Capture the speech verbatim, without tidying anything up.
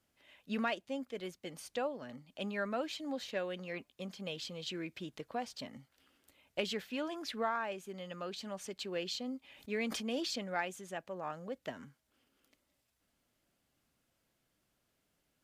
You might think that it has been stolen, and your emotion will show in your intonation as you repeat the question. As your feelings rise in an emotional situation, your intonation rises up along with them.